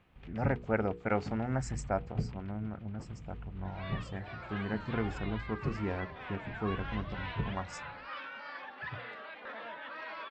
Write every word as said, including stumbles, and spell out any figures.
No recuerdo, pero son unas estatuas, son una- unas estatuas, no, no sé. Tendría que revisar las fotos y ya, ya te podría comentar un poco más.